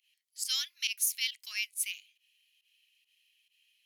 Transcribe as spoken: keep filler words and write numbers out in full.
জন Maxwell কয় যে